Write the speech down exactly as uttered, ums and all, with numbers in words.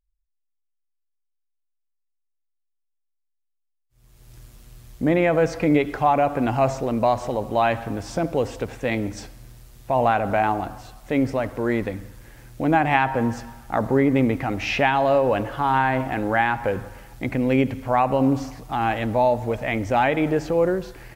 Many of us can get caught up in the hustle and bustle of life, and the simplest of things fall out of balance. Things like breathing. When that happens, our breathing becomes shallow and high and rapid and can lead to problems uh, involved with anxiety disorders